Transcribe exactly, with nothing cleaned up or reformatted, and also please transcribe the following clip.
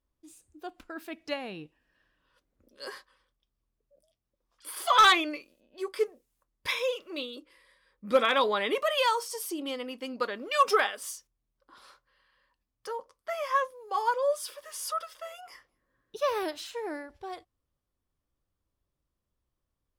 It's the perfect day. Fine, you can paint me, but I don't want anybody else to see me in anything but a new dress. Don't they have models for this sort of thing? Yeah, sure, but...